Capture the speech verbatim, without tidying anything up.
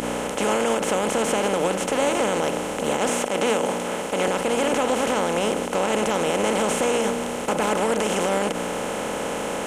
do you want to know what so-and-so said in the woods today? And I'm like, yes, I do. And you're not going to get in trouble for telling me. Go ahead and tell me. And then he'll say a bad word that he learned